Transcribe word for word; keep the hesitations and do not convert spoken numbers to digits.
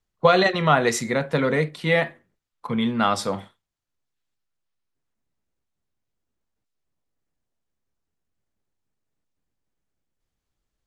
Quale animale si gratta le orecchie con il naso?